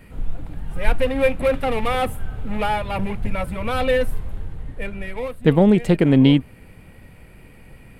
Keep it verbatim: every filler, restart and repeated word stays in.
They've only taken the need